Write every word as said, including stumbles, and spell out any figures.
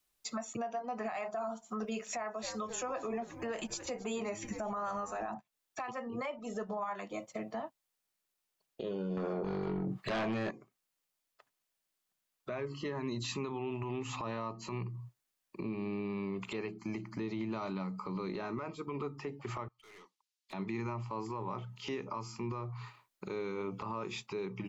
geçmesi nedeni nedir? Evde aslında bilgisayar başında oturuyor ve ölüm fikriyle iç içe değil eski zamana nazaran. Sence ne bizi bu hale getirdi? Ee, yani belki hani içinde bulunduğumuz hayatın ım, gereklilikleriyle alakalı. Yani bence bunda tek bir faktör yok. Yani birden fazla var ki aslında e, daha işte